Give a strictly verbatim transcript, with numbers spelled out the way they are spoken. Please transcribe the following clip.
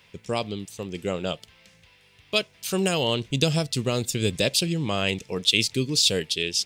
the problem from the ground up. But from now on, you don't have to run through the depths of your mind or chase Google searches